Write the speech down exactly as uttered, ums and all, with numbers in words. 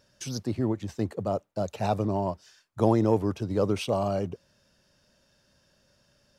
Interested to hear what you think about uh, Kavanaugh going over to the other side.